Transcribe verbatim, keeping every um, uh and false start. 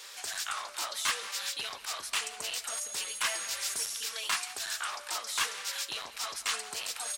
I don't post you, you don't post me, we ain't supposed to be together. Sneaky link, I don't post you, you don't post me, we ain't supposed